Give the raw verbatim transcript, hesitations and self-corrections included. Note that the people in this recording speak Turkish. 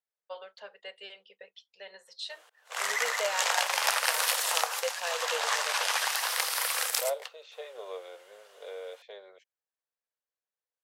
olur tabii dediğim gibi kitleniz için. Bunu bir değerlendirmek lazım. Tam detaylı verilere de. Belki şey de olabilir. Biz e, şey de